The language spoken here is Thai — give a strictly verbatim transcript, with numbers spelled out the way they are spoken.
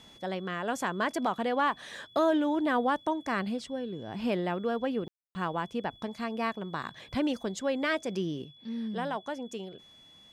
อะไรมาเราสามารถจะบอกเขาได้ว่าเออรู้นะว่าต้องการให้ช่วยเหลือเห็นแล้วด้วยว่าอยู่ในภาวะที่แบบค่อนข้างยากลำบากถ้ามีคนช่วยน่าจะดีแล้วเราก็จริงๆ